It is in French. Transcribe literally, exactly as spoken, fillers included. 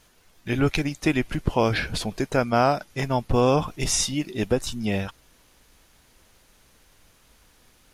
Les localités les plus proches sont Etama, Hénanport, Essiles et Batinières.